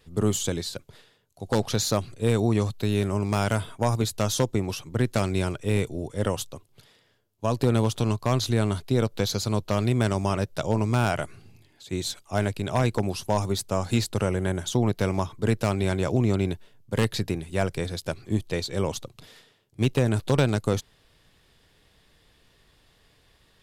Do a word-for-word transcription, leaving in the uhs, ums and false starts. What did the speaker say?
Brysselissä. Kokouksessa E U-johtajien on määrä vahvistaa sopimus Britannian E U-erosta. Valtioneuvoston kanslian tiedotteessa sanotaan nimenomaan, että on määrä, siis ainakin aikomus vahvistaa historiallinen suunnitelma Britannian ja unionin Brexitin jälkeisestä yhteiselosta. Miten todennäköistä